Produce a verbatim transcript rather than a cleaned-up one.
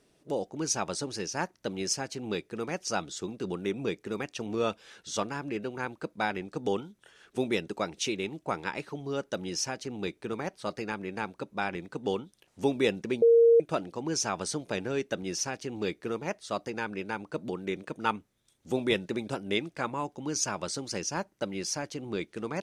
Bộ có mưa rào và dông rải rác, tầm nhìn xa trên mười ki lô mét, giảm xuống từ bốn đến mười ki lô mét trong mưa, gió Nam đến Đông Nam cấp ba đến cấp bốn. Vùng biển từ Quảng Trị đến Quảng Ngãi không mưa, tầm nhìn xa trên mười ki lô mét, gió Tây Nam đến Nam cấp ba đến cấp bốn. Vùng biển từ Bình Thuận có mưa rào và dông vài nơi, tầm nhìn xa trên mười ki lô mét, gió Tây Nam đến Nam cấp bốn đến cấp năm. Vùng biển từ Bình Thuận đến Cà Mau có mưa rào và dông rải rác, tầm nhìn xa trên mười ki lô mét,